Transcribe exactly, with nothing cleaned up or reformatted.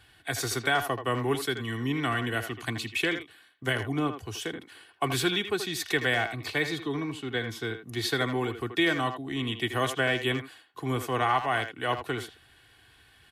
Altså, så derfor bør målsætningen jo i mine øjne i hvert fald principielt være hundrede procent. Om det så lige præcis skal være en klassisk ungdomsuddannelse, vi sætter målet på, det er nok uenig. Det kan også være igen, kunne man få et arbejde i opkvalificering.